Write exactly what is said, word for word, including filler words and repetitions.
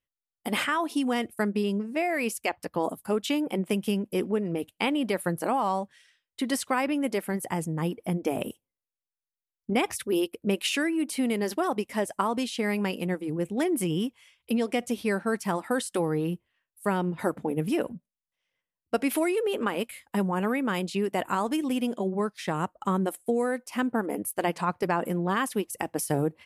and how he went from being very skeptical of coaching and thinking it wouldn't make any difference at all to describing the difference as night and day. Next week, make sure you tune in as well because I'll be sharing my interview with Lindsay and you'll get to hear her tell her story from her point of view. But before you meet Mike, I want to remind you that I'll be leading a workshop on the four temperaments that I talked about in last week's episode